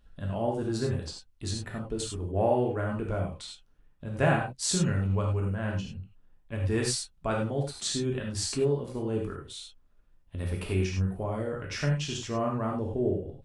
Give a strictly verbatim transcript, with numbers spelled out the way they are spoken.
and all that is in it is encompassed with a wall round about, and that sooner than one would imagine, and this by the multitude and the skill of the labourers. And if occasion require, a trench is drawn round the whole,